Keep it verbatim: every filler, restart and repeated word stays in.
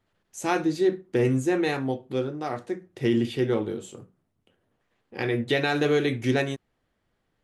Sadece benzemeyen modlarında artık tehlikeli oluyorsun. Yani genelde böyle gülen